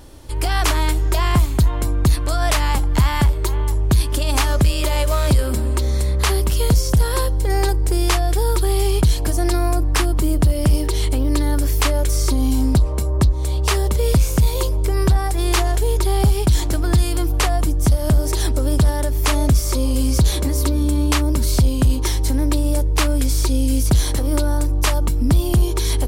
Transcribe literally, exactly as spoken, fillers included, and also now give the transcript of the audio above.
Got my guy, but I, I can't help it, I want you. I can't stop and look the other way, cause I know it could be, babe, and you never felt the same. You'd be thinking about it every day. Don't believe in fairy tales, but we got our fantasies, and it's me and you, no she, tryna be out through your sheets. Have you all on top of me? I